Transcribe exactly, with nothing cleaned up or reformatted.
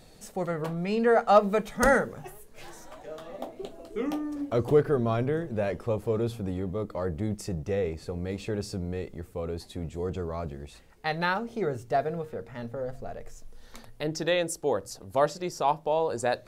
For the remainder of the term. A quick reminder that club photos for the yearbook are due today, so make sure to submit your photos to Georgia Rogers. And now here is Devin with your Panther Athletics. And today in sports, varsity softball is at